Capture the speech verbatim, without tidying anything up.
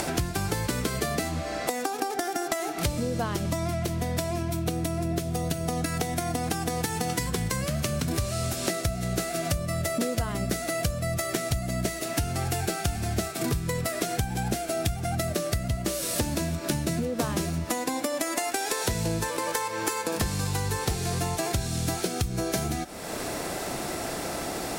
New vibe. New vibe. New vibe.